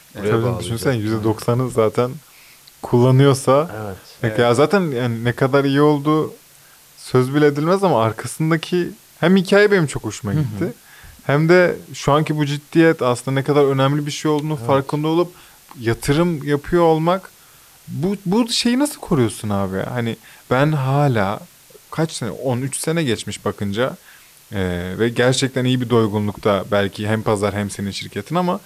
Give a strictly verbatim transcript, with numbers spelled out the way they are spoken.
buraya bağlayacak. Düşünsene yüzde doksanı zaten kullanıyorsa. Evet. Evet. Ya zaten yani ne kadar iyi olduğu söz bile edilmez ama arkasındaki hem hikaye benim çok hoşuma gitti. Hı hı. Hem de şu anki bu ciddiyet aslında ne kadar önemli bir şey olduğunu evet. farkında olup yatırım yapıyor olmak. Bu, bu şeyi nasıl koruyorsun abi? Hani ben hala kaç sene, on üç sene geçmiş bakınca e, ve gerçekten iyi bir doygunlukta belki hem pazar hem senin şirketin ama